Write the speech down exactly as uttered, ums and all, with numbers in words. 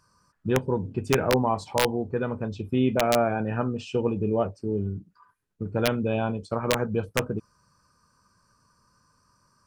بيخرج كتير قوي مع اصحابه وكده، ما كانش فيه بقى يعني هم الشغل دلوقتي وال- والكلام ده. يعني بصراحة الواحد بيفتقد.